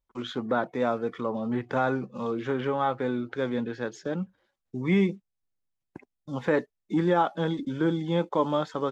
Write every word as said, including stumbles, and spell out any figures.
pour se battre avec l'homme en métal. Euh, je, je me rappelle très bien de cette scène. Oui, en fait, il y a un, le lien commence à